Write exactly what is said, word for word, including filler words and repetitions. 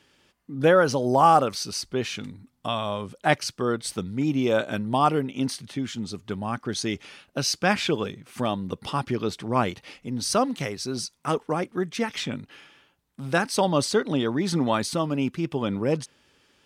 There is a lot of suspicion of experts, the media, and modern institutions of democracy, especially from the populist right, in some cases, outright rejection. That's almost certainly a reason why so many people in red